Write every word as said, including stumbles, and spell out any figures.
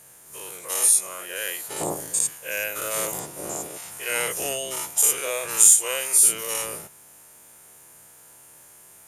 nineteen ninety-eight, and um, you know, all took that swing to uh,